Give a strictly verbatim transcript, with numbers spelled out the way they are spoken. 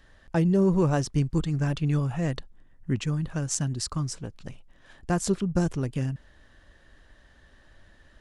"I know who has been putting that in your head," rejoined her son disconsolately. "That's little Bertel again."